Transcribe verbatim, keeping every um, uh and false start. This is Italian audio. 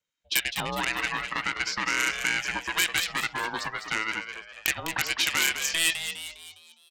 genitori, con i loro fratelli e sorelle, secondo me invece sarebbe una cosa del genere. E comunque se ci pensi